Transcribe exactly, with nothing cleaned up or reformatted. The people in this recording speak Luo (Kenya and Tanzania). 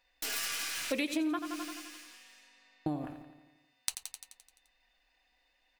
Odiochieng' mor